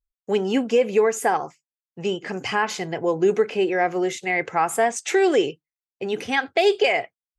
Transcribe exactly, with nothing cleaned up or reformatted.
when you give yourself the compassion that will lubricate your evolutionary process, truly, and you can't fake it.